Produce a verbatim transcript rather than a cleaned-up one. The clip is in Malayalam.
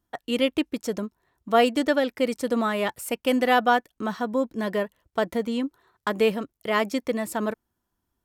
ഇരട്ടിപ്പിച്ചതും വൈദ്യുതവൽക്കരിച്ചതുമായ സെക്കന്ദരാബാദ് മഹബൂബ് നഗർ പദ്ധതിയും അദ്ദേഹം രാജ്യത്തിന് സമർപ്പിച്ചു.